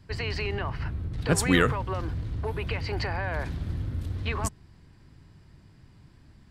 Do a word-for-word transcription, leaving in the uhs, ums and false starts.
It was easy enough. The That's real weird. problem will be getting to her. You have